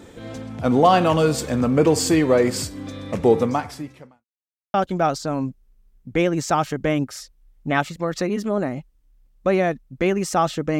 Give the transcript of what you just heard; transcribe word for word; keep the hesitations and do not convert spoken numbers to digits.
and line honours in the Middle Sea race aboard the Maxi Command. Talking about some Bailey Sasha Banks. Now she's Mercedes Moné. But yeah, Bailey Sasha Banks.